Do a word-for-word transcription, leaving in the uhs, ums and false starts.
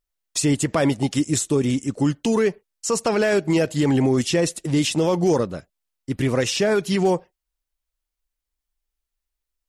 Все эти памятники истории и культуры составляют неотъемлемую часть вечного города и превращают его